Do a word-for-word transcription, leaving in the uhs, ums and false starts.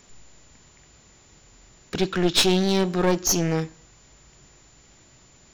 приключения буратино